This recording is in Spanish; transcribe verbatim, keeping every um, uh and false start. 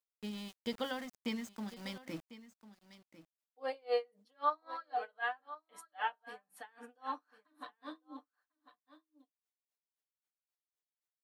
Eh, ¿Qué colores tienes como en mente? Pues yo, la verdad, estaba pensando